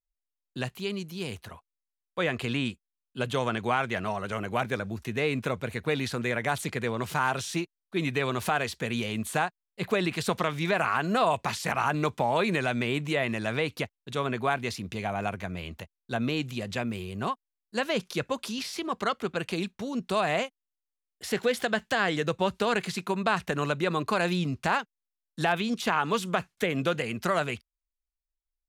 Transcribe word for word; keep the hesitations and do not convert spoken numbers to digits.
la tieni dietro. Poi anche lì la giovane guardia no, la giovane guardia la butti dentro, perché quelli sono dei ragazzi che devono farsi, quindi devono fare esperienza, e quelli che sopravviveranno passeranno poi nella media e nella vecchia. La giovane guardia si impiegava largamente, la media già meno, la vecchia pochissimo, proprio perché il punto è: se questa battaglia dopo otto ore che si combatte non l'abbiamo ancora vinta, la vinciamo sbattendo dentro la vecchia.